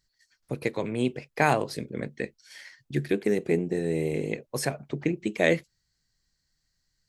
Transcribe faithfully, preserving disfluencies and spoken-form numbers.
porque comí pescado simplemente. Yo creo que depende de, o sea, tu crítica es